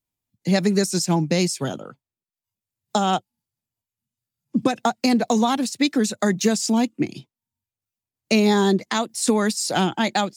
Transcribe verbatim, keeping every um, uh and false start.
having this as home base, rather. Uh, but, uh, and a lot of speakers are just like me and outsource. Uh, I out,